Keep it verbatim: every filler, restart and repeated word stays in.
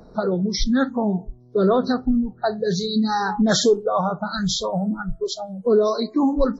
فراموش نکن ولا تكونوا كالذين نسوا الله فانساهم انفسهم اولئک هم